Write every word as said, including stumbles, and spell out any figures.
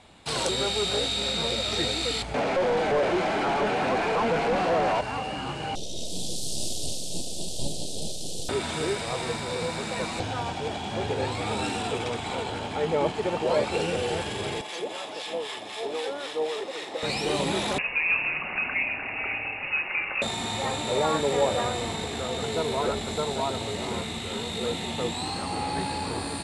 I know. Along the water. I've done a lot of, I've done a lot of uh,